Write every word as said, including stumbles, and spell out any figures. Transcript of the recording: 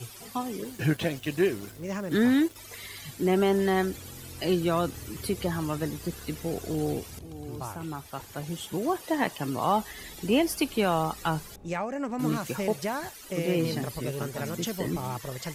Ja, hur tänker du? Mm. Nej, men jag tycker han var väldigt duktig på att, att sammanfatta hur svårt det här kan vara. Dels tycker jag att mycket hopp, och det känns ju fantastiskt.